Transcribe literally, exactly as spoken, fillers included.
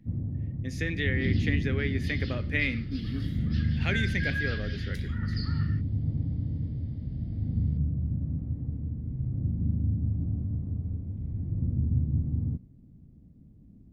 Incendiary changed the way you think about pain. Mm-hmm. How do you think I feel about this record?